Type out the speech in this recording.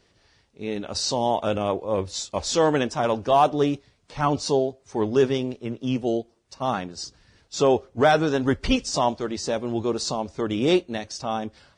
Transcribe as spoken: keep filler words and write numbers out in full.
in a, song, in a, a, a sermon entitled Godly Counsel for Living in Evil Times. So rather than repeat Psalm thirty-seven, we'll go to Psalm thirty-eight next time.